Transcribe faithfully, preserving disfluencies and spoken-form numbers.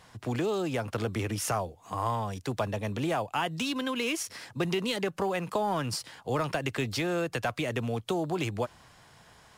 pula yang terlebih risau. Ha, itu pandangan beliau. Adi menulis, benda ni ada pro and cons. Orang tak ada kerja tetapi ada motor boleh buat